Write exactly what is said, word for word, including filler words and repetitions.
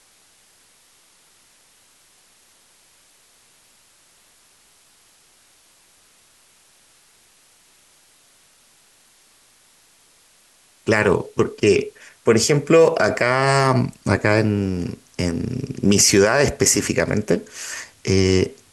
Claro, porque, por ejemplo, acá, acá en, en mi ciudad específicamente, eh,